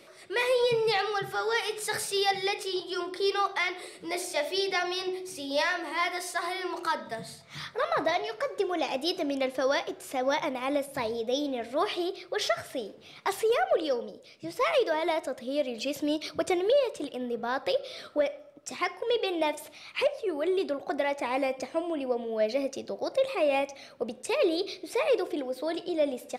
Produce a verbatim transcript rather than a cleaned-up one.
ما هي النعم والفوائد الشخصية التي يمكن أن نستفيد من صيام هذا الشهر المقدس؟ رمضان يقدم العديد من الفوائد سواء على الصعيدين الروحي والشخصي. الصيام اليومي يساعد على تطهير الجسم وتنمية الانضباط والتحكم بالنفس، حيث يولد القدرة على التحمل ومواجهة ضغوط الحياة، وبالتالي يساعد في الوصول إلى الاستقرار